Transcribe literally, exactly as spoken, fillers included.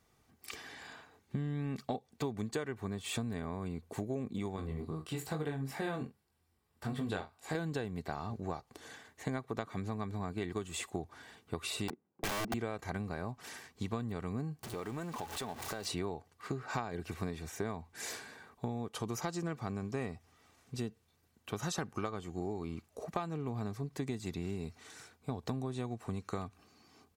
음, 어, 또 문자를 보내주셨네요. 이 구공이오 번님이 그 키스타그램 사연 당첨자, 사연자입니다. 우악. 생각보다 감성감성하게 읽어주시고, 역시 어디라 다른가요? 이번 여름은, 여름은 걱정 없다지요. 흐하. 이렇게 보내주셨어요. 어, 저도 사진을 봤는데, 이제, 저 사실 잘 몰라가지고, 이 코바늘로 하는 손뜨개질이, 그냥 어떤 거지 하고 보니까,